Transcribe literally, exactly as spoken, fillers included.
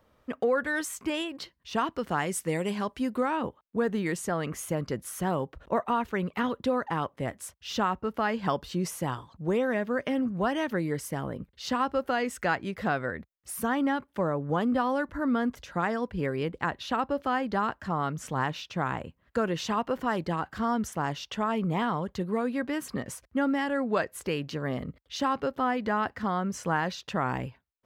Order stage? Shopify's there to help you grow. Whether you're selling scented soap or offering outdoor outfits, Shopify helps you sell. Wherever and whatever you're selling, Shopify's got you covered. Sign up for a one dollar per month trial period at shopify.com slash try. Go to shopify.com slash try now to grow your business, no matter what stage you're in. Shopify.com slash try.